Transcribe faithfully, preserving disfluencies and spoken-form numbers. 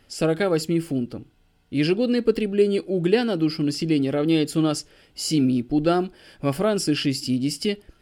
сорока восьми фунтам. Ежегодное потребление угля на душу населения равняется у нас семи пудам, во Франции шестидесяти,